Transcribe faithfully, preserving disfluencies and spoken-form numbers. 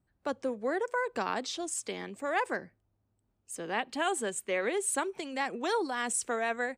but the word of our God shall stand forever. So that tells us there is something that will last forever,